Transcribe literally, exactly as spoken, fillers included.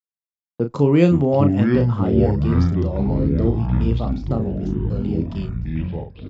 The Korean War ended higher against the dollar, though it gave up some of its earlier gains.